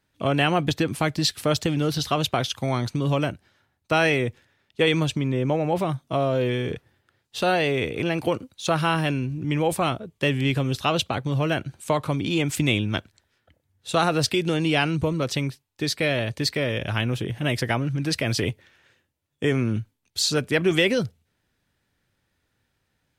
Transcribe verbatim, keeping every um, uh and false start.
Og nærmere bestemt faktisk først til vi nåede til straffesparkskonkurrencen mod Holland. Der øh, jeg er hjemme hos min øh, mormor og morfar, og øh, så øh, en eller anden grund, så har han, min morfar, da vi kom med straffespark mod Holland, for at komme i E M-finalen, mand. Så har der sket noget inde i hjernen på ham, der tænkte, det skal, det skal Heino se. Han er ikke så gammel, men det skal han se. Øhm, så jeg blev vækket.